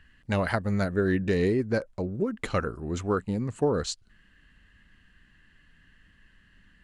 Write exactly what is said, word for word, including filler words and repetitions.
Now it happened that very day that a woodcutter was working in the forest.